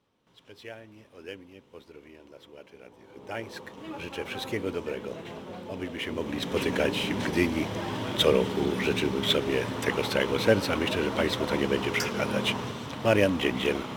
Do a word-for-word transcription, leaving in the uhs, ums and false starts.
Specjalnie ode mnie pozdrowienia dla słuchaczy Radia Gdańsk. Życzę wszystkiego dobrego. Obyśmy się mogli spotykać w Gdyni co roku. Życzyłbym sobie tego z całego serca. Myślę, że Państwu to nie będzie przeszkadzać. Marian Dziędziel.